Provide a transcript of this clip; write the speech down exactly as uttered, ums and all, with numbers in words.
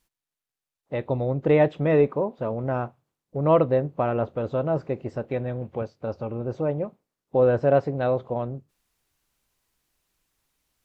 eh, como un triage médico, o sea, una, un orden para las personas que quizá tienen pues trastornos de sueño, poder ser asignados con